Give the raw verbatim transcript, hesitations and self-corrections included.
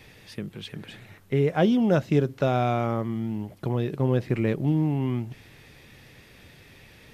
Siempre, siempre. Eh, hay una cierta, ¿cómo, cómo decirle? Un...